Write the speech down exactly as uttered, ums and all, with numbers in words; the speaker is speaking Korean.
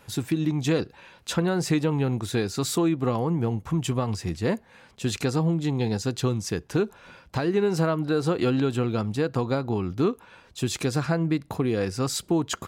필링 젤, 천연세정연구소에서 소이브라운 명품 주방세제, 주식회사 홍진경에서 전세트, 달리는 사람들에서 연료절감제 더가골드, 주식회사 한빛코리아에서 스포츠크림,